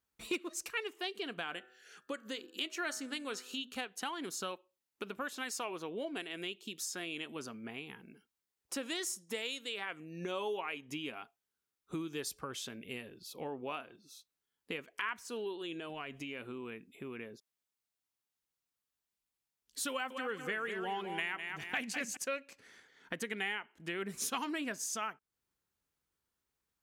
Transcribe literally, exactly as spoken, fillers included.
He was kind of thinking about it. But the interesting thing was he kept telling himself, but the person I saw was a woman, and they keep saying it was a man. To this day, they have no idea who this person is or was. They have absolutely no idea who it who it is. So after, well, after a very, a very long, long nap, nap I just took I took a nap, dude. Insomnia sucked.